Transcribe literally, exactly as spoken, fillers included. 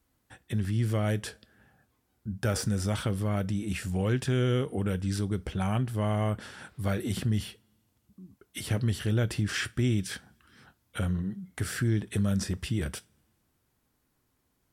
inwieweit das eine Sache war, die ich wollte oder die so geplant war, weil ich mich, ich habe mich relativ spät ähm, gefühlt emanzipiert.